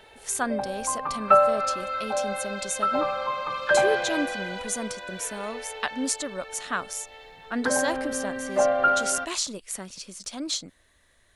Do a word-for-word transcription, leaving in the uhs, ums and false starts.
Sunday, September thirtieth, eighteen seventy-seven, two gentlemen presented themselves at Mister Rook's house under circumstances which especially excited his attention.